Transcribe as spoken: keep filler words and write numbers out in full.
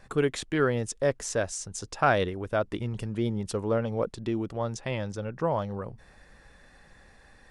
could experience excess and satiety without the inconvenience of learning what to do with one's hands in a drawing room.